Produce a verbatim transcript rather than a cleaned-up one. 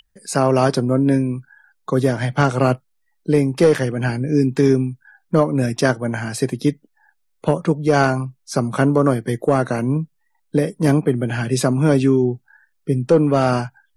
ชาวลาวจํานวนหนึ่งก็อยากให้ภาครัฐเร่งแก้ไขปัญหาอื่นตื่มนอกเหนือจากปัญหาเศรษฐกิจเพราะทุกอย่างสําคัญบ่น้อยไปกว่ากันและยังเป็นปัญหาที่ซ้ําเหืออยู่เป็นต้นว่า